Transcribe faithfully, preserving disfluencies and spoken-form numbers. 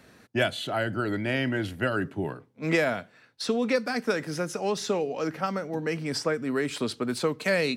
Yes, I agree. The name is very poor. Yeah. So we'll get back to that because that's also the comment we're making is slightly racialist, but it's okay.